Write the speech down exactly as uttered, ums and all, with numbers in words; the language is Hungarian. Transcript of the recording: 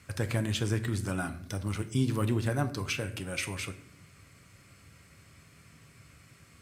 eteken, és ez egy küzdelem. Tehát most, hogy így vagy úgy, hát nem tudok senkivel sorsot